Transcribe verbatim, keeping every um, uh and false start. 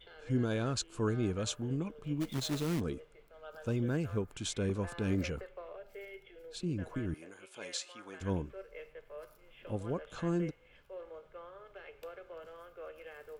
who may ask for any of us will not be witnesses only. They may help to stave off danger. Seeing query in her face, he went on. Of what kind?